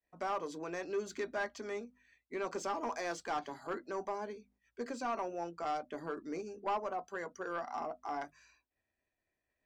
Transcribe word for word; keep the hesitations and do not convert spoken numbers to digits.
about is when that news get back to me, you know, because I don't ask God to hurt nobody, because I don't want God to hurt me. Why would I pray a prayer I, I